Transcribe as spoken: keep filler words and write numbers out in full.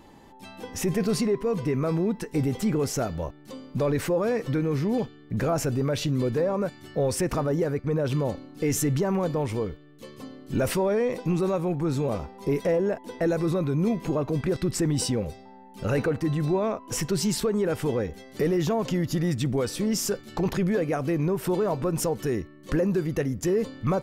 C'était aussi l'époque des mammouths et des tigres sabres. Dans les forêts, de nos jours, grâce à des machines modernes, on sait travailler avec ménagement et c'est bien moins dangereux. La forêt, nous en avons besoin et elle, elle a besoin de nous pour accomplir toutes ses missions. Récolter du bois, c'est aussi soigner la forêt. Et les gens qui utilisent du bois suisse contribuent à garder nos forêts en bonne santé, pleines de vitalité,